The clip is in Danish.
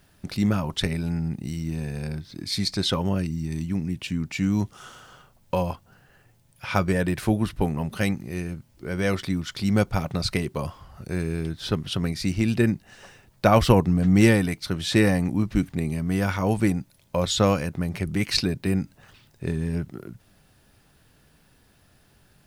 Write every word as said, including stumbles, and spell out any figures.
klimaaftalen i øh, sidste sommer i øh, juni tyve tyve, og har været et fokuspunkt omkring øh, erhvervslivets klimapartnerskaber, øh, som, som man kan sige, hele den dagsorden med mere elektrificering, udbygning af mere havvind, og så at man kan veksle den øh,